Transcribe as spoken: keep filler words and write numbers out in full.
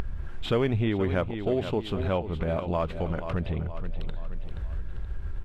So in here we have all sorts of help about large format printing.